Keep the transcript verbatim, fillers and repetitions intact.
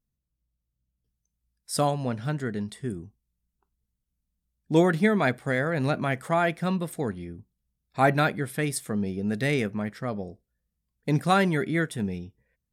Psalm one hundred two. Lord, hear my prayer, and let my cry come before you. Hide not your face from me in the day of my trouble. Incline your ear to me.